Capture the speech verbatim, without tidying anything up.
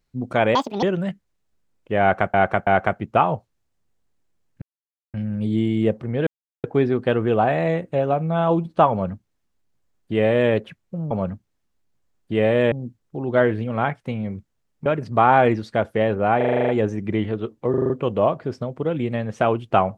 Bucareste primeiro, né? Que é a, cap- a cap- a capital. Hum, E a primeira coisa que eu quero ver lá é, é lá na Old Town, mano. Que é tipo, um, mano, que é um lugarzinho lá que tem melhores bares, os cafés lá e as igrejas ortodoxas estão por ali, né? Nessa Old Town.